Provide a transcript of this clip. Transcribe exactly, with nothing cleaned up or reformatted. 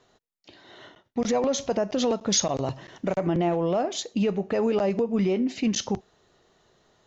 Poseu les patates a la cassola, remeneu-les i aboqueu-hi l'aigua bullent fins que ho